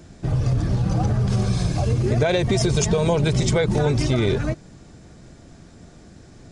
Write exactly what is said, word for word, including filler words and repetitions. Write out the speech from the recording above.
И далее описывается, что он может достичь Вайкунтхи.